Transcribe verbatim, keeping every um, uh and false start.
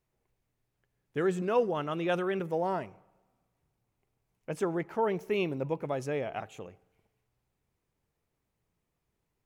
There is no one on the other end of the line. That's a recurring theme in the book of Isaiah, actually.